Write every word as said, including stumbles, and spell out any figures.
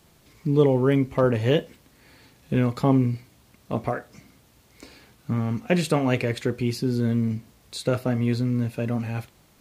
little ring part of hit, and it'll come apart. Um, I just don't like extra pieces and stuff I'm using if I don't have